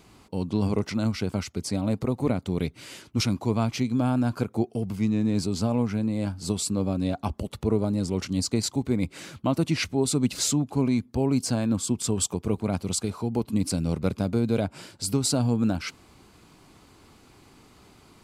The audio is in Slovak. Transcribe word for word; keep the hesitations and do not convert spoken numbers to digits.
od dlhoročného šéfa špeciálnej prokuratúry. Dušan Kováčik má na krku obvinenie zo založenia, zosnovania a podporovania zločineckej skupiny. Mal totiž pôsobiť v súkolí policajno-sudcovsko-prokurátorskej chobotnice Norberta Bödera s dosahom na